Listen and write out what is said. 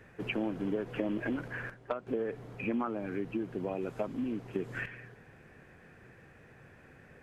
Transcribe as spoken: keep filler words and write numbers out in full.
Chong in the Chem and that the Himalayan reduced the Walla Tamiki.